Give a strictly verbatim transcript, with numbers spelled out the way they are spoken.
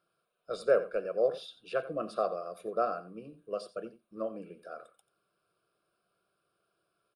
Es veu que llavors ja començava a aflorar en mi l'esperit no militar.